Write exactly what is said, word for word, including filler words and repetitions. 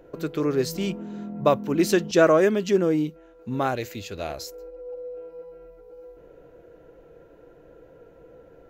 تروریستی به پلیس جرایم جنایی معرفی شده است.